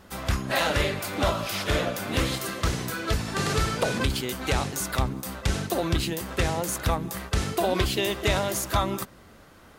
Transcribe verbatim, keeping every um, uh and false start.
Er lebt noch, stirbt nicht. Der Michel, der ist krank. Der Michel, der ist krank. Der Michel, der ist krank.